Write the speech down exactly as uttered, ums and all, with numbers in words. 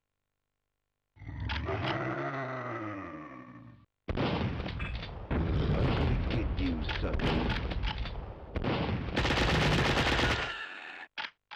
You suck.